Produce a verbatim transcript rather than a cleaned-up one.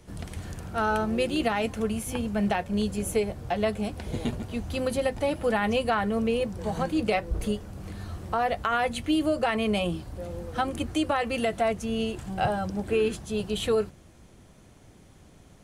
Uh, मेरी राय थोड़ी सी मंदाकिनी जी से अलग है, क्योंकि मुझे लगता है पुराने गानों में बहुत ही डेप्थ थी और आज भी वो गाने नए हैं। हम कितनी बार भी लता जी, uh, मुकेश जी, किशोर